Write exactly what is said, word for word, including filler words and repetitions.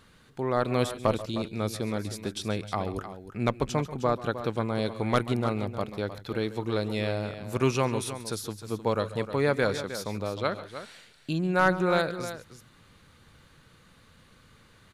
Popularność partii nacjonalistycznej A U R. Na początku była traktowana jako marginalna partia, której w ogóle nie wróżono sukcesów w wyborach, nie pojawiała się w sondażach i nagle